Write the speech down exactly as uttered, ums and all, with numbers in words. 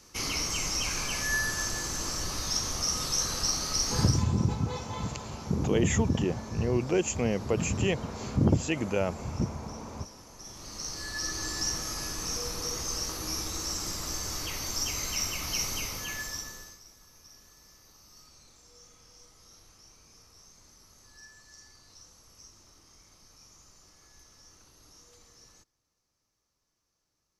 Твои шутки неудачные почти всегда.